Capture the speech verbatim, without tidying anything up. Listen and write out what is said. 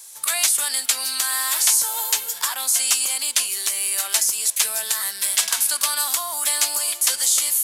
Grace running through my soul. I don't see any delay. All I see is pure alignment. I'm still gonna hold and wait till the shift